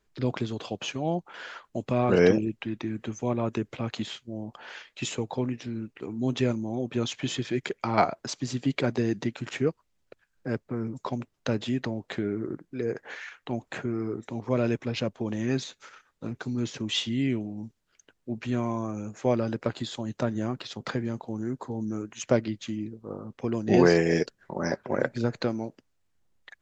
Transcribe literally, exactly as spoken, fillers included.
Donc, les autres options, on parle Oui. de, de, de- de, voilà, des plats qui sont, qui sont connus du- mondialement ou bien spécifiques à, spécifiques à des, des cultures. Un peu comme tu as dit, donc, euh, les- donc, euh, donc voilà les plats japonaises, euh, comme le sushi, ou, ou bien euh, voilà les plats qui sont italiens, qui sont très bien connus, comme euh, du spaghetti euh, polonaise. Ouais, ouais, ouais. Exactement.